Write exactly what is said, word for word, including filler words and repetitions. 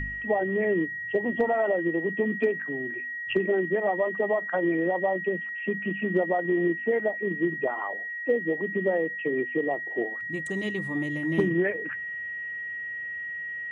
Banengi sokutholakala nje ukuthi umpedluli thina njengabantu abakhangelela abantu sithi sizabalungisela izindawo ezokuthi bayethengisela khona. Ligcine livumelene